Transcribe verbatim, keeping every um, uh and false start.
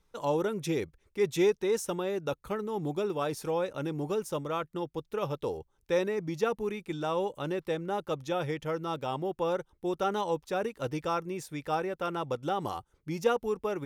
ઔરંગઝેબ, કે જે તે સમયે દખ્ખણનો મુઘલ વાઇસરોય અને મુઘલ સમ્રાટનો પુત્ર હતો, તેને બીજાપુરી કિલ્લાઓ અને તેમના કબજા હેઠળના ગામો પર પોતાના ઔપચારિક અધિકારની સ્વીકાર્યતાના બદલામાં બીજાપુર પર